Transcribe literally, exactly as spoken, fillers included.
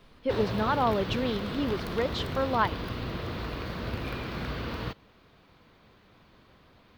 It was not all a dream. He was rich for life.